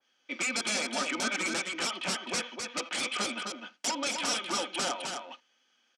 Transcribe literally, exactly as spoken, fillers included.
Be the day where humanity makes contact with, with the patron. Only time will tell.